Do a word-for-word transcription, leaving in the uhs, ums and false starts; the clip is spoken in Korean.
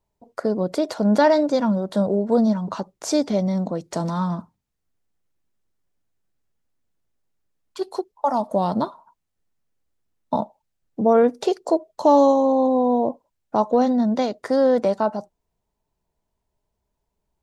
그 뭐지? 전자레인지랑 요즘 오븐이랑 같이 되는 거 있잖아. 티쿠퍼라고 하나? 어, 멀티쿠커라고 했는데 그 내가 봤